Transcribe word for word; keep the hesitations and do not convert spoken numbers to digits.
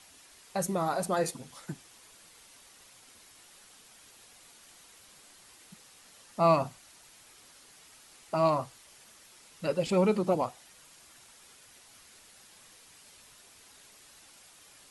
اسمع اسمع اسمه. اه. اه. لا ده شهرته طبعا.